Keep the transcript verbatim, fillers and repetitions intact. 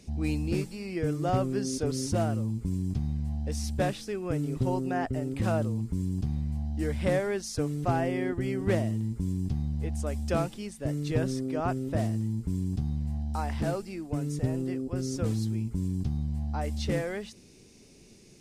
We need you, your love is so subtle, especially when you hold Matt and cuddle. Your hair is so fiery red, it's like donkeys that just got fed. I held you once and it was so sweet, I cherished